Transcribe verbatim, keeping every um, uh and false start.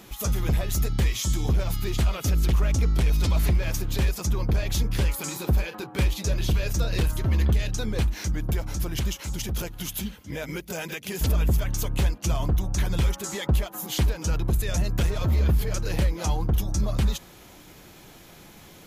Sag dir, wen hältst du dich? Du hörst dich an, als hättest du Crack gepifft. Und was die Message ist, dass du ein Päckchen kriegst. Und diese fette Bitch, die deine Schwester ist, gib mir ne Kette mit. Mit der soll ich dich durch den Dreck durchziehen. Mehr Mütter in der Kiste als Werkzeughändler. Und du keine Leuchte wie ein Kerzenständer. Du bist eher hinterher wie ein Pferdehänger. Und du mach nicht